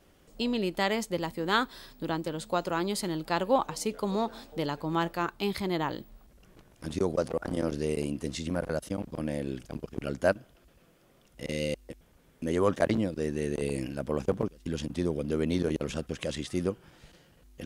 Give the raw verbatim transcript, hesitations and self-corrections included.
y militares de la ciudad durante los cuatro años en el cargo, así como de la comarca en general. Han sido cuatro años de intensísima relación con el campo de Gibraltar. Eh, me llevo el cariño de, de, de la población, porque así lo he sentido cuando he venido y a los actos que he asistido. El